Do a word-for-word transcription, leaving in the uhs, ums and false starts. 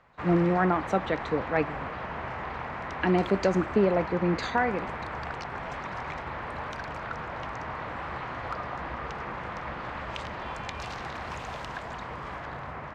when you are not subject to it regularly. And if it doesn't feel like you're being targeted.